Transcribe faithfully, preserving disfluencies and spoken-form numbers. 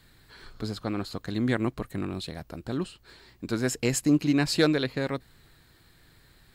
pues es cuando nos toca el invierno porque no nos llega tanta luz. Entonces, esta inclinación del eje de rotación